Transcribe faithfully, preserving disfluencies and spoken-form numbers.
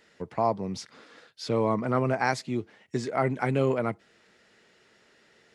or problems. So, um, and I want to ask you, is I, I know, and I